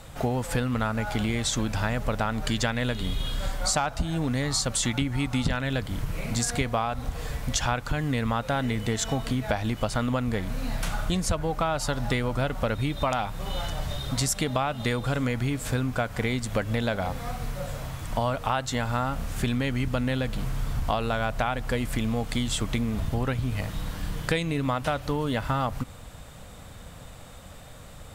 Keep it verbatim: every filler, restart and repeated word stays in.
को फिल्म बनाने के लिए सुविधाएं प्रदान की जाने लगी, साथ ही उन्हें सब्सिडी भी दी जाने लगी, जिसके बाद झारखंड निर्माता निर्देशकों की पहली पसंद बन गई। इन सबों का असर देवघर पर भी पड़ा, जिसके बाद देवघर में भी फिल्म का क्रेज बढ़ने लगा और आज यहाँ फिल्में भी बनने लगी और लगातार कई फिल्मों की शूटिंग हो रही है। कई निर्माता तो यहाँ अपने